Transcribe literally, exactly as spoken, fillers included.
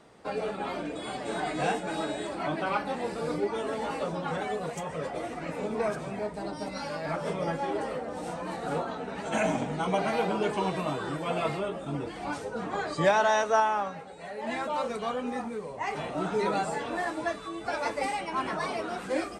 number থাকলে phone দেখ সমস্যা না মোবাইলে আসলে ফোন দেখ শেয়ার আয়া যাও গরম দিন দিব